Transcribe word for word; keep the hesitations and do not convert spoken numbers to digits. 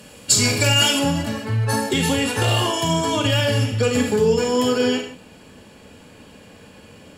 Chicago y su historia en California.